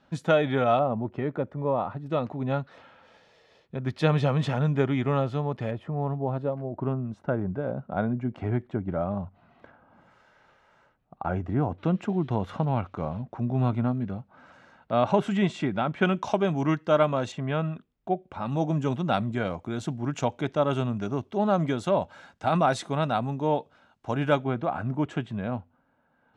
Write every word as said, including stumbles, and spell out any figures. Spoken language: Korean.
스타일이라 뭐 계획 같은 거 하지도 않고 그냥 늦잠 자면 자는 대로 일어나서 뭐 대충 오늘 뭐 하자 뭐 그런 스타일인데 아내는 좀 계획적이라 아이들이 어떤 쪽을 더 선호할까 궁금하긴 합니다. 아, 허수진 씨, 남편은 컵에 물을 따라 마시면 꼭 반 모금 정도 남겨요. 그래서 물을 적게 따라 줬는데도 또 남겨서 다 마시거나 남은 거 버리라고 해도 안 고쳐지네요.